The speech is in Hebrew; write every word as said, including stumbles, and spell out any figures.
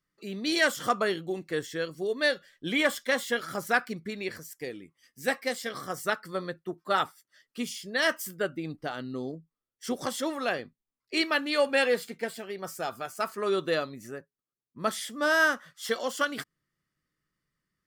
עם מי יש לך בארגון קשר? והוא אומר, לי יש קשר חזק עם פיני יחזקאלי. זה קשר חזק ומתוקף, כי שני הצדדים טענו שהוא חשוב להם. אם אני אומר יש לי קשר עם אסף, ואסף לא יודע מזה, משמע שאו שאני